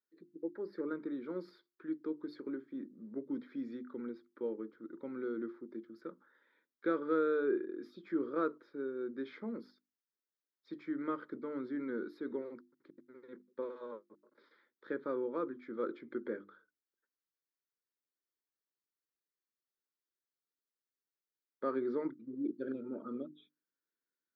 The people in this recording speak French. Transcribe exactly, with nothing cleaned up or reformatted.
qui repose sur l'intelligence plutôt que sur le phy beaucoup de physique comme le sport et tout comme le le foot et tout ça. Car, heu, si tu rates, heu, des chances, si tu marques dans une seconde qui n'est pas très favorable, tu vas tu peux perdre. Par exemple, j'ai vu dernièrement un match